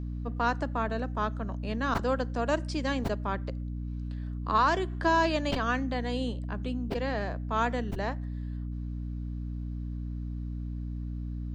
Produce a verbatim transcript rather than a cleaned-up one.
இப்போ பார்த்த பாடலை பார்க்கணும். ஏன்னா அதோட தொடர்ச்சி தான் இந்த பாட்டு. ஆறுக்கா என்னை ஆண்டனை அப்படிங்கிற பாடல்ல